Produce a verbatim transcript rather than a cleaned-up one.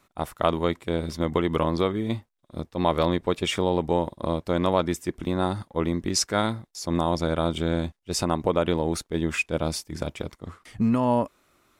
a v ká dva sme boli bronzoví. To ma veľmi potešilo, lebo to je nová disciplína olympijská. Som naozaj rád, že, že sa nám podarilo uspieť už teraz v tých začiatkoch. No,